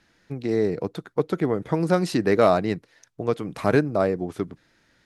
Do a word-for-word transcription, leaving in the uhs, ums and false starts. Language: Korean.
게 어떻게 어떻게 보면 평상시 내가 아닌 뭔가 좀 다른 나의 모습을